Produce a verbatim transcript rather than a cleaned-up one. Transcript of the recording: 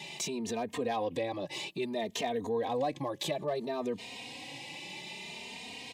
teams, and I'd put Alabama in that category. I like Marquette right now. They're